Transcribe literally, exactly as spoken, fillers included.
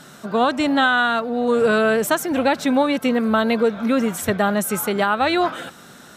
Godina u sasvim drugačijim uvjetima nego ljudi se danas iseljavaju.